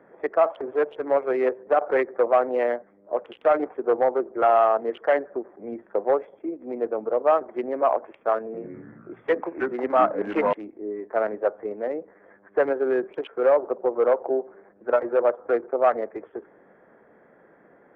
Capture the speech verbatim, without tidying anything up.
ciekawszych rzeczy może jest zaprojektowanie oczyszczalni przydomowych dla mieszkańców miejscowości gminy Dąbrowa, gdzie nie ma oczyszczalni ścieków i gdzie nie ma sieci kanalizacyjnej. Chcemy, żeby przyszły rok, do połowy roku zrealizować projektowanie tej wszystkich